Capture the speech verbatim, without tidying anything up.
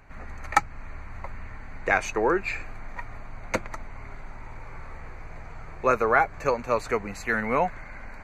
Dash storage. Leather wrap tilt and telescoping steering wheel.